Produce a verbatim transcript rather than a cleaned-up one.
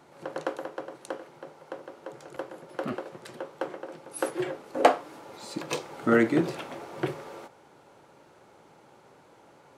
See, very good.